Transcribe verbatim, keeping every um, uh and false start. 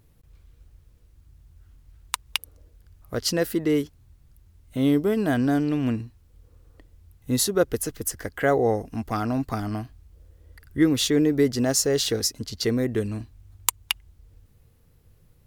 Ochina fidei enyibre na nanumun nsu ba petepete kakra wo mpano mpano wiem hyew ne be gina Celsius nchicheme donu